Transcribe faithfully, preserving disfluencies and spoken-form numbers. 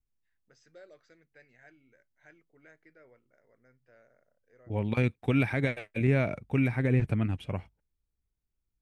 بس بقى الاقسام التانية، هل هل كلها كده ولا ولا انت ايه رايك في الموضوع؟ والله كل حاجه ليها كل حاجه ليها ثمنها بصراحه.